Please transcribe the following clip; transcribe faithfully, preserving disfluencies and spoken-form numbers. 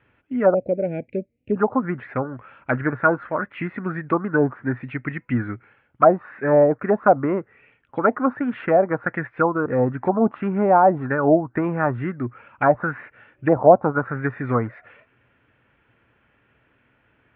E a da cobra rápida que é Djokovic, são adversários fortíssimos e dominantes nesse tipo de piso. Mas é, eu queria saber como é que você enxerga essa questão de, é, de como o time reage, né, ou tem reagido a essas derrotas dessas decisões.